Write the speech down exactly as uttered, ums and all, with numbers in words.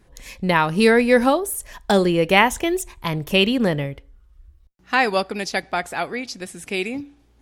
Now, here are your hosts, Aaliyah Gaskins and Katie Leonard. Hi, welcome to Checkbox Outreach. This is Katie.